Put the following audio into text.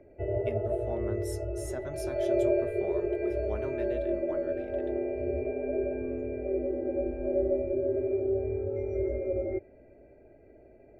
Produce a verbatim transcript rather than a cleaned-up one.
In performance, seven sections were performed, with one omitted and one repeated.